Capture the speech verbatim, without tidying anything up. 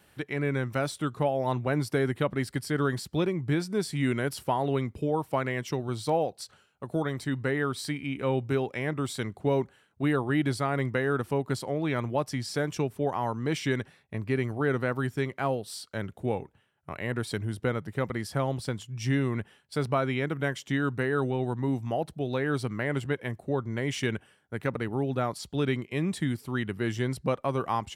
In an investor call on Wednesday, the company is considering splitting business units following poor financial results. According to Bayer C E O Bill Anderson, quote, "We are redesigning Bayer to focus only on what's essential for our mission and getting rid of everything else," end quote. Now, Anderson, who's been at the company's helm since June, says by the end of next year, Bayer will remove multiple layers of management and coordination. The company ruled out splitting into three divisions, but other options